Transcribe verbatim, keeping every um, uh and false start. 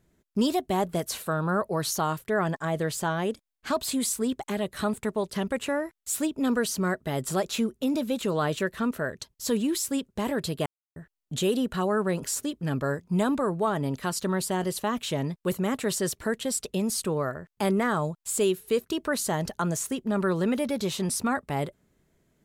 Need a bed that's firmer or softer on either side? Helps you sleep at a comfortable temperature? Sleep Number Smart Beds let you individualize your comfort, so you sleep better together. J D Power ranks Sleep Number number one in customer satisfaction with mattresses purchased in-store. And now, save fifty percent on the Sleep Number Limited Edition Smart Bed